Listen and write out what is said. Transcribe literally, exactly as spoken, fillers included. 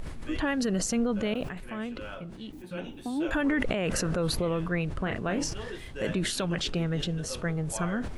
Sometimes in a single day, I find and eat two hundred eggs of those little green plant lice that do so much damage in the spring and summer.